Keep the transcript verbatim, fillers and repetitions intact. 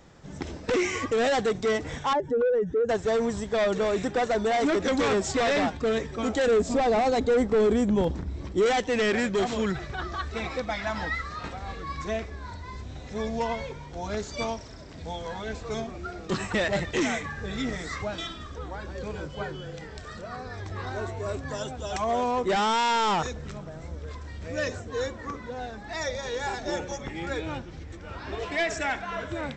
Imagínate que antes no le interesa si hay música o no. Y tu casa mira que tú quieres suaga. Tú quieres suaga, vas a querer con ritmo. Y ella tiene ritmo full. ¿Qué, qué bailamos? Jack, fútbol, o esto, o esto. Elige cuál. Todo cuál. Oh, ya. Hey, hey, hey, hey,